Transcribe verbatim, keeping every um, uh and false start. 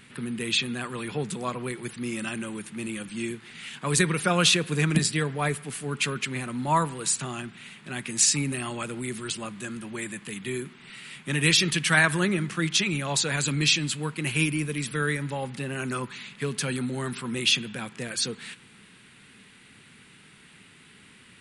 recommendation. That really holds a lot of weight with me, and I know with many of you. I was able to fellowship with him and his dear wife before church, and we had a marvelous time, and I can see now why the Weavers love them the way that they do. In addition to traveling and preaching, he also has a missions work in Haiti that he's very involved in, and I know he'll tell you more information about that. So